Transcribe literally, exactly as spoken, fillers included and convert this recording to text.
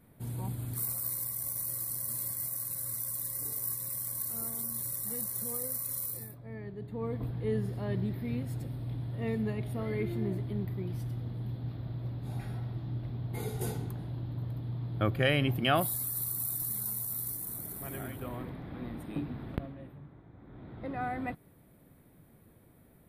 um, the torque, or the torque is uh, decreased, and the acceleration is increased. Okay, anything else? My name is Dylan. My name is Keaton. I'm Nathan. And our